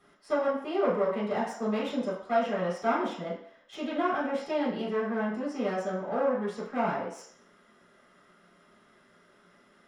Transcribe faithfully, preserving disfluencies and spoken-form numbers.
So when Theo broke into exclamations of pleasure and astonishment, she did not understand either her enthusiasm or her surprise.